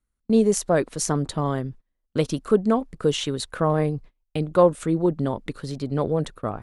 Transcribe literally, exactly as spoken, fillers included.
Neither spoke for some time. Letty could not because she was crying, and Godfrey would not because he did not want to cry.